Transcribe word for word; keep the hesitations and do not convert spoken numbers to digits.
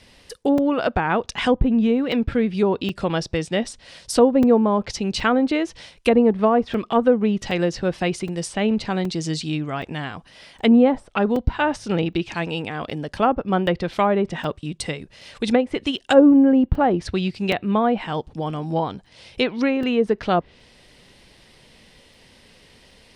All about helping you improve your e-commerce business, solving your marketing challenges, getting advice from other retailers who are facing the same challenges as you right now. And yes, I will personally be hanging out in the club Monday to Friday to help you too, which makes it the only place where you can get my help one-on-one. It really is a club